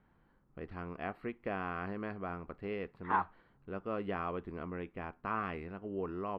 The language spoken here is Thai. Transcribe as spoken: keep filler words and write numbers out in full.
ไปทางแอฟริกาใช่ไหมบางประเทศใช่ไหมแล้วก็ยาวไปถึงอเมริกาใต้แล้วก็วนรอบ